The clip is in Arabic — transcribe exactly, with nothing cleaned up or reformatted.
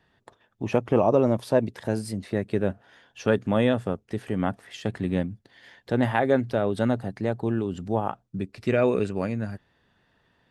وشكل العضلة نفسها بيتخزن فيها كده شوية مية، فبتفرق معاك في الشكل جامد. تاني حاجة، انت اوزانك هتلاقيها كل اسبوع بالكتير اوي اسبوعين